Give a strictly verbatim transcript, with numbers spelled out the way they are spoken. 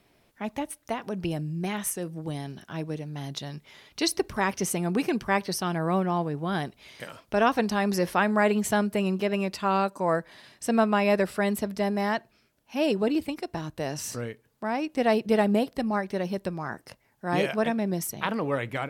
right? That's that would be a massive win, I would imagine. Just the practicing, and we can practice on our own all we want. Yeah. But oftentimes if I'm writing something and giving a talk, or some of my other friends have done that, hey, what do you think about this? Right. Right? Did I did I make the mark? Did I hit the mark? Right? Yeah, what am I missing? I don't know where I got